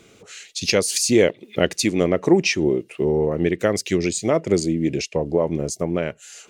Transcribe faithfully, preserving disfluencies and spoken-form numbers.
Сейчас все активно накручивают. Американские уже сенаторы заявили, что главная, основная